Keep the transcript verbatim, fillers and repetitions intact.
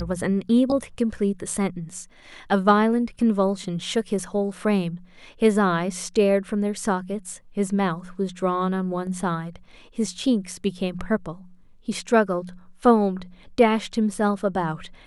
was unable to complete the sentence. A violent convulsion shook his whole frame. His eyes stared from their sockets, his mouth was drawn on one side, his cheeks became purple. He struggled, foamed, dashed himself about,